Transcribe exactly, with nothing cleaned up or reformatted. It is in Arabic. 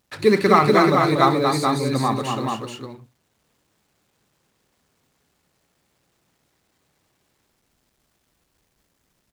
احكي لي كده عن ريال مدريد عامل ايه السيزون ده مع برشلونة.